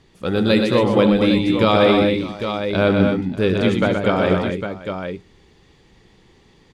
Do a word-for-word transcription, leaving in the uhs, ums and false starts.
And then later on, when the guy, um, the douchebag guy,